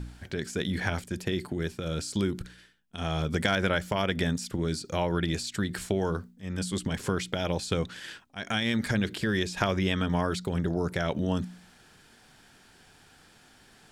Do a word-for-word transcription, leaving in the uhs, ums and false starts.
tactics that you have to take with uh, Sloop. Uh, the guy that I fought against was already a streak four, and this was my first battle. So I, I am kind of curious how the M M R is going to work out. One,